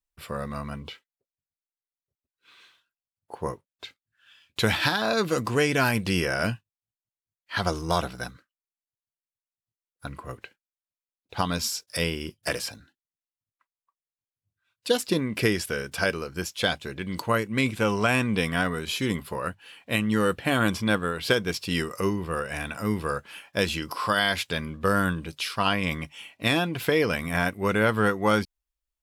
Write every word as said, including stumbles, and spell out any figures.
for a moment. Quote, "To have a great idea, have a lot of them." Unquote. Thomas A. Edison. Just in case the title of this chapter didn't quite make the landing I was shooting for, and your parents never said this to you over and over as you crashed and burned trying and failing at whatever it was